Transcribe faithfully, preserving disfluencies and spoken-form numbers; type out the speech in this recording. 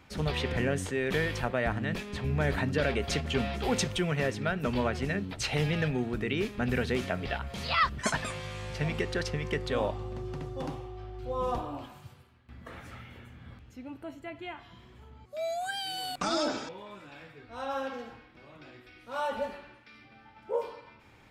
손 없이 밸런스를 잡아야 하는 정말 간절하게 집중 또 집중을 해야지만 넘어가지는 재밌는 무브들이 만들어져 있답니다. 재밌겠죠? 재밌겠죠? 와. 지금부터 시작이야. 아, 아, 아, 아, 아,